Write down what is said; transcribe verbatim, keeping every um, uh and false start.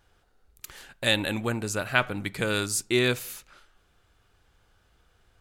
And and when does that happen? Because if